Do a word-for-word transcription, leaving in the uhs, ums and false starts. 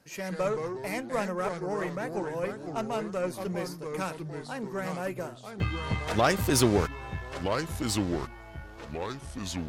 Shambo and runner-up Rory McIlroy among those to miss the cut. I'm Graham Agar. Life is a work. Life is a work. Life is a work.